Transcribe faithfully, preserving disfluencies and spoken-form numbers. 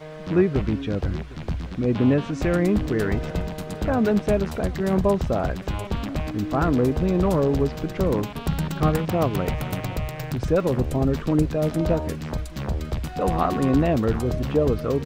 leave of each other, made the necessary inquiries, found them satisfactory on both sides, and finally Leonora was betrothed to Conterzavle, who settled upon her twenty thousand ducats. So hotly enamored was the jealous old